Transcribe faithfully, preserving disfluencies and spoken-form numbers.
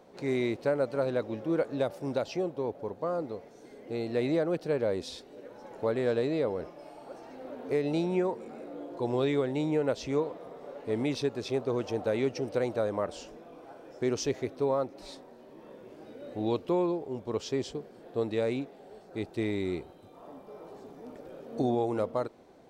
que están atrás de la cultura, la Fundación Todos por Pando. Eh, la idea nuestra era esa. ¿Cuál era la idea? Bueno, el niño, como digo, el niño nació en mil setecientos ochenta y ocho, un treinta de marzo, pero se gestó antes. Hubo todo un proceso donde ahí este, hubo una parte